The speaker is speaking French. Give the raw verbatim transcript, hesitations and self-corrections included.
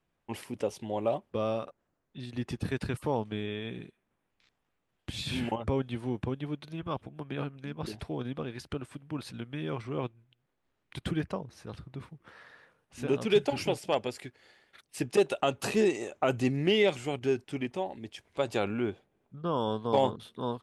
dans le foot à ce moment-là. Bah, il était très très fort, mais pff, Dis-moi. pas au niveau, pas au niveau de Neymar. Pour moi, meilleur Neymar, c'est Ok. trop. Neymar, il respire le football. C'est le meilleur joueur de tous les temps. C'est un truc de fou. C'est De un tous les truc temps, de je fou. pense pas, parce que c'est peut-être un très, un des meilleurs joueurs de tous les temps, mais tu peux pas dire le. Non, non, Quand, non, non.